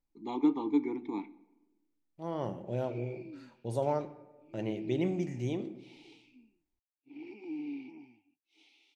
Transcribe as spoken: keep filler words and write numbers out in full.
Dalga dalga görüntü var. Ha, o ya o o zaman hani benim bildiğim